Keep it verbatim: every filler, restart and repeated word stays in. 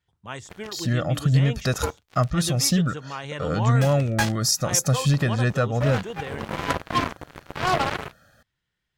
qui est entre guillemets peut-être un peu sensible, euh, du moins où c'est un, c'est un sujet qui a déjà été abordé.